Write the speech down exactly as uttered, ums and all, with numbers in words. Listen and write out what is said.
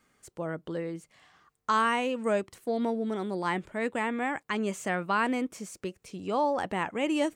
Spora Blues. I roped former Woman on the Line programmer Anya Saravanan to speak to y'all about radio